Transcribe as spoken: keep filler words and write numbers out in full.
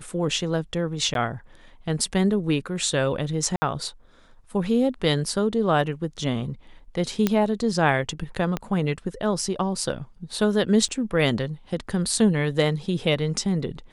before she left Derbyshire, and spend a week or so at his house, for he had been so delighted with Jane that he had a desire to become acquainted with Elsie also, so that Mister Brandon had come sooner than he had intended,